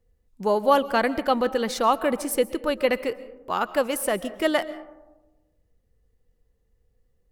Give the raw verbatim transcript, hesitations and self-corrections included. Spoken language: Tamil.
வௌவால் கரண்ட் கம்பத்துல ஷாக் அடிச்சு செத்து போய் கிடக்கு. பார்க்கவே சகிக்கல.